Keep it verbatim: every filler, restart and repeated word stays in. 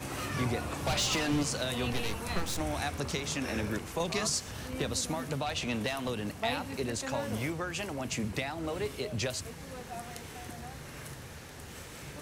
You get questions, uh, you'll get a personal application and a group focus. If you have a smart device, you can download an app. It is called YouVersion, and once you download it, it just